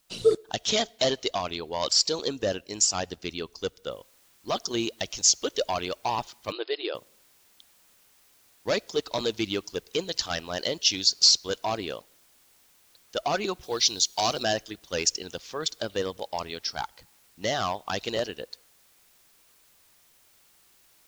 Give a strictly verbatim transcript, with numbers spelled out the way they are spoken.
I can't edit the audio while it's still embedded inside the video clip though. Luckily, I can split the audio off from the video. Right-click on the video clip in the timeline and choose Split Audio. The audio portion is automatically placed into the first available audio track. Now I can edit it.